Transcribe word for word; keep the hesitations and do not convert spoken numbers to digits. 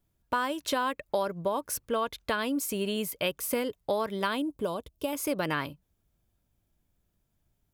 Pie chart और box plot time series Excel और line plot कैसे बनाएं?